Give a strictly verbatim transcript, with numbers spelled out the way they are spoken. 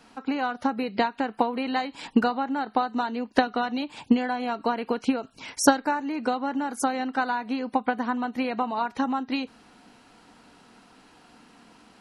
अर्थविद doctor पौडेललाई governor Padma नियुक्त गर्ने निर्णय गरेको थियो। सरकारले गभर्नर चयनका लागि उप प्रधानमन्त्री एवं अर्थमन्त्री